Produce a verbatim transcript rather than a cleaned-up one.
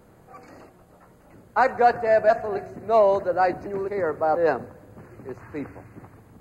I've got to have Catholics know that I genuinely care about them, his people.